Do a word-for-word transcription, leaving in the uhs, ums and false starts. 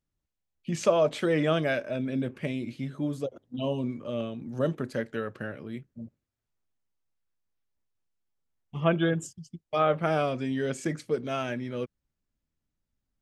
He saw Trae Young at, and in the paint. He who's like a known um, rim protector apparently. one hundred sixty-five pounds and you're a six foot nine. You know,